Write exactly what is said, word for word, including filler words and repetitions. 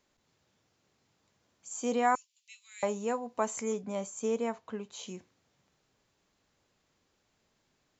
сериал убивая еву последняя серия включи